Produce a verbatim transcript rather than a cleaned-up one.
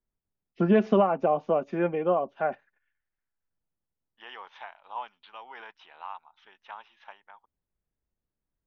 直接吃辣椒是吧？其实没多少菜。也有菜。然后你知道为了解辣嘛，所以江西菜一般会